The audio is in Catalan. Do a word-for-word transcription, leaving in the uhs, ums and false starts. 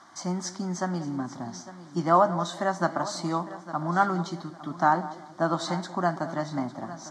cent quinze mil·límetres, i deu atmosferes de pressió amb una longitud total de dos-cents quaranta-tres metres.